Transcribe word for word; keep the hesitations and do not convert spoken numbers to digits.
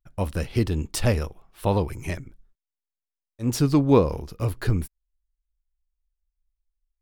of the hidden tail following him. Enter the world of confusion.